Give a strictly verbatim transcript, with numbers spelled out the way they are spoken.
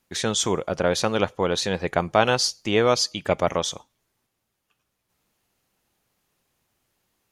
Dirección sur, atravesando las poblaciones de Campanas, Tiebas y Caparroso.